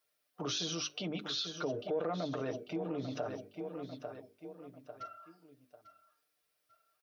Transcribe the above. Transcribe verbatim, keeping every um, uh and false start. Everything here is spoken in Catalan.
Processos químics que ocorren amb reactiu limitant.